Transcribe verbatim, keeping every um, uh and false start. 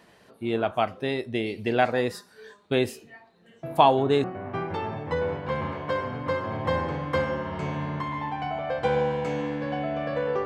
y de la parte de, de las redes, pues favorece.